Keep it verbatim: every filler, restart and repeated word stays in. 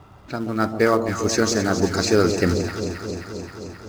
que han donat peu a confusions en l'advocació del temple.